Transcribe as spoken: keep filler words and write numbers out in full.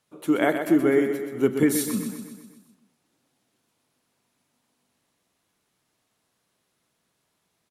To activate the piston.